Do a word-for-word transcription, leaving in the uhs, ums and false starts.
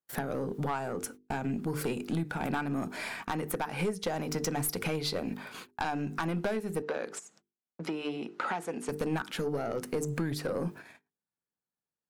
feral, wild, um, wolfy, lupine animal, and it's about his journey to domestication. Um, and in both of the books, the presence of the natural world is brutal.